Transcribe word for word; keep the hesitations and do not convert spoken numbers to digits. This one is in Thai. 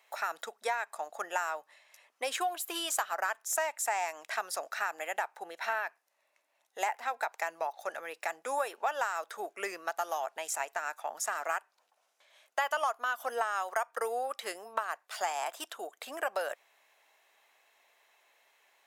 ความทุกข์ยากของคนลาวในช่วงที่สหรัฐแทรกแซงทำสงครามในระดับภูมิภาคและเท่ากับการบอกคนอเมริกันด้วยว่าลาวถูกลืมมาตลอดในสายตาของสหรัฐแต่ตลอดมาคนลาวรับรู้ถึงบาดแผลที่ถูกทิ้งระเบิด